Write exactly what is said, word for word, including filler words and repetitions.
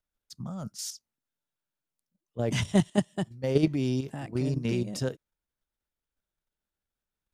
months. Like maybe we need to